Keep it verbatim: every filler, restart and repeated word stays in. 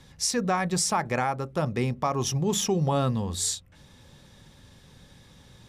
cidade sagrada também para os muçulmanos.